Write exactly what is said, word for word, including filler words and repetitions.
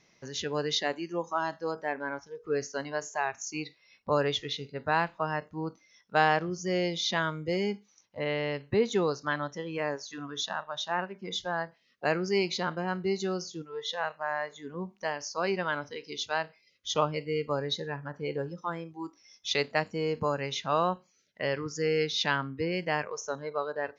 افزایش باد شدید رخ خواهد داد. در مناطق کوهستانی و سردسیر بارش به شکل برف خواهد بود و روز شنبه بجز مناطقی از جنوب شرق و شرق کشور و روز یکشنبه هم بجز جنوب شرق و جنوب در سایر مناطق کشور شاهد بارش رحمت الهی خواهیم بود. شدت بارش ها روز شنبه در استان‌های واقع در